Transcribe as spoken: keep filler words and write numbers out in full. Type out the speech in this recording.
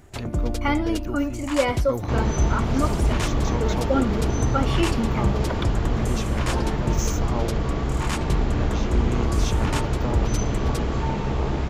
Henry pointed the airsoft gun at an officer who responded by shooting Henry.